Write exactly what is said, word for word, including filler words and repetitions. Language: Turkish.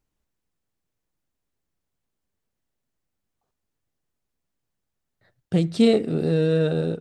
Peki